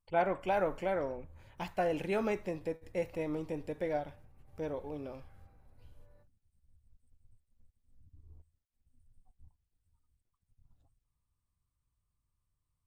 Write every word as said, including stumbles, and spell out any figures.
Claro, claro, claro. Hasta del río me intenté, este, me intenté pegar. Pero, uy, no.